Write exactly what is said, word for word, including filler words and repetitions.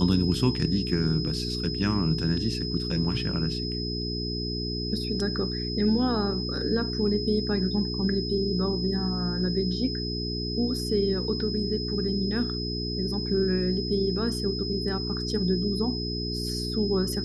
Sandrine Rousseau qui a dit que bah, ce serait bien, l'euthanasie, ça coûterait moins cher à la Sécu. Je suis d'accord. Et moi, là, pour les pays, par exemple, comme les Pays-Bas ou bien la Belgique, où c'est autorisé pour les mineurs, par exemple, les Pays-Bas, c'est autorisé à partir de douze ans, sous certaines